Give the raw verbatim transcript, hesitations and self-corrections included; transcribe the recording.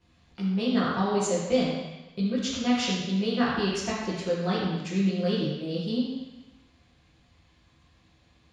and may not always have been, in which connection he may not be expected to enlighten the dreaming lady, may he?